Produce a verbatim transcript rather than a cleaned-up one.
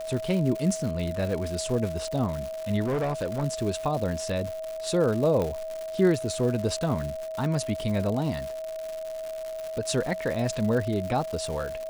Sir Kay knew instantly that it was the sword of the stone, and he rode off at once to his father and said, "Sir, lo, here is the sword of the stone. I must be king of the land." But Sir Ector asked him where he had got the sword,